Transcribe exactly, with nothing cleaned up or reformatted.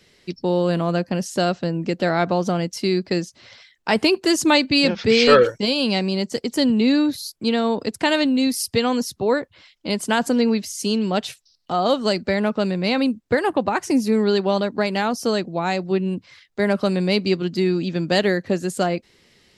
people and all that kind of stuff and get their eyeballs on it too, because I think this might be yeah, a big sure. thing. I mean, it's it's a new, you know, it's kind of a new spin on the sport, and it's not something we've seen much of, like bare knuckle M M A. I mean, bare knuckle boxing is doing really well right now, so like, why wouldn't bare knuckle M M A be able to do even better? Because it's like,